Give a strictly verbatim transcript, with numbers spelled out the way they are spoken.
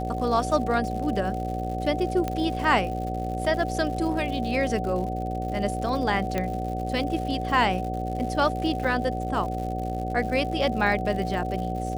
a colossal bronze Buddha, twenty-two feet high, set up some two hundred years ago, and a stone lantern, twenty feet high and twelve feet round at the top, are greatly admired by the Japanese.